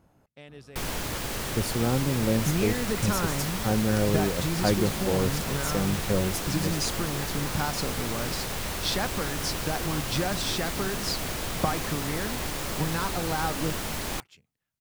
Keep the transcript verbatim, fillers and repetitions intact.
The surrounding landscape the consists primarily of taiga forest and sand hills. Because it was in the spring, that's when the Passover was. Shepherds that were just shepherds by career were not allowed with